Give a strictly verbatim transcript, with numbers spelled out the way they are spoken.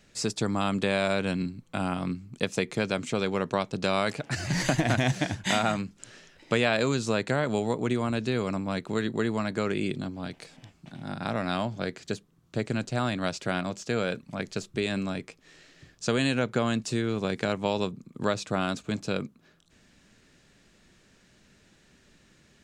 sister, mom, dad, and um, if they could, I'm sure they would have brought the dog. um, but yeah, it was like, all right, well, what, what do you want to do? And I'm like, where do, where do you want to go to eat? And I'm like, uh, I don't know, like just pick an Italian restaurant. Let's do it. Like just being like, so we ended up going to, like, out of all the restaurants, went to